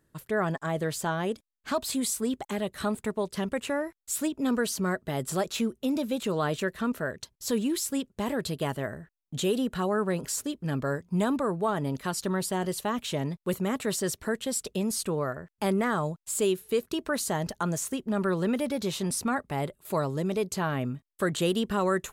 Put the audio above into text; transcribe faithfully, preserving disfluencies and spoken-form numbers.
Softer on either side, helps you sleep at a comfortable temperature. Sleep Number Smart Beds let you individualize your comfort, so you sleep better together. J D Power ranks Sleep Number number one in customer satisfaction with mattresses purchased in-store. And now, save fifty percent on the Sleep Number Limited Edition Smart Bed for a limited time. For J D Power